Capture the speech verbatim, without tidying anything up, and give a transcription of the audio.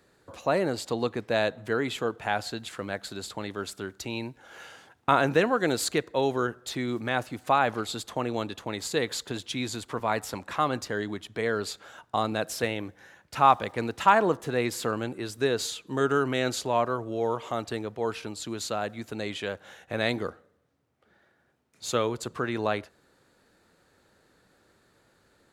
Our plan is to look at that very short passage from Exodus twenty, verse thirteen. Uh, and then we're going to skip over to Matthew five, verses twenty-one to twenty-six, because Jesus provides some commentary which bears on that same topic. And the title of today's sermon is this: Murder, Manslaughter, War, Hunting, Abortion, Suicide, Euthanasia, and Anger. So it's a pretty light